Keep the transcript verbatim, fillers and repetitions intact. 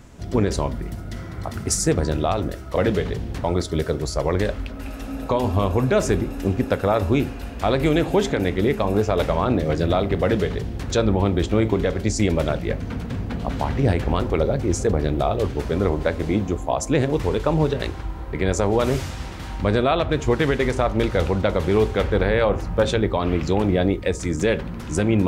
उन्हें सौंप दी। अब इससे भजनलाल में बड़े बेटे कांग्रेस को लेकर गुस्सा बढ़ गया। हुड्डा से भी उनकी तकरार हुई। हालांकि उन्हें खुश करने के लिए कांग्रेस आलाकमान ने भजनलाल के बड़े बेटे चंद्रमोहन बिश्नोई को डिप्टी सीएम बना दिया। अब पार्टी हाईकमान को लगा कि इससे भजनलाल और भूपेंद्र हुड्डा के बीच जो फासले हैं वो थोड़े कम हो जाएंगे, लेकिन ऐसा हुआ नहीं। भजनलाल अपने छोटे बेटे के साथ मिलकर हुड्डा का विरोध करते रहे और स्पेशल इकोनॉमिक जोन यानी एस सी जेड जमीन